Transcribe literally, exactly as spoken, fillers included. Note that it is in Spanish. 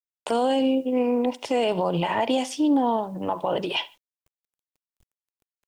todo el este de volar y así no, no podría.